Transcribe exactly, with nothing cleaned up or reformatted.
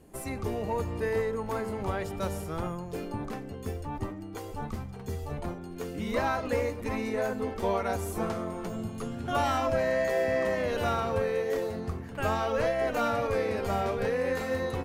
Sigo um roteiro, mais uma estação, e alegria no coração. Lauê, lauê, lauê, lauê, lauê.